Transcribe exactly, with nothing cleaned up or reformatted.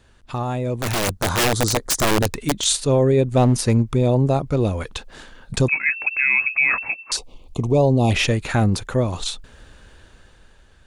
High overhead, the houses extended, each story advancing beyond that below it, until the could well nigh shake hands across.